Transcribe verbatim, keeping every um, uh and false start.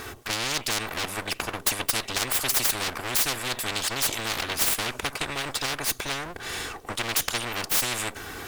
B, dann auch wirklich Produktivität langfristig sogar größer wird, wenn ich nicht immer alles vollpacke in meinen Tagesplan und dementsprechend auch C,